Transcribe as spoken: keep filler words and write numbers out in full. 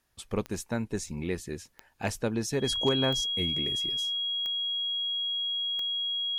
los protestantes ingleses a establecer escuelas e iglesias.